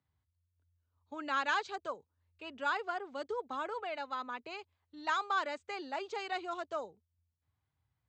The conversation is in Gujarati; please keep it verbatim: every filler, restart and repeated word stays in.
હું નારાજ હતો કે ડ્રાઈવર વધુ ભાડું મેળવવા માટે લાંબા રસ્તે લઈ જઈ રહ્યો હતો.